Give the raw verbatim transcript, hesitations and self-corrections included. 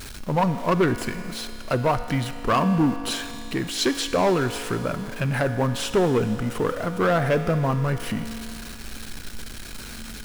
Among other things, I bought these brown boots, gave six dollars for them, and had one stolen before ever I had them on my feet.